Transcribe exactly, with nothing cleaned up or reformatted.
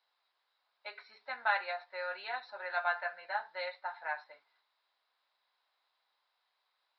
Existen varias teorías sobre la paternidad de esta frase.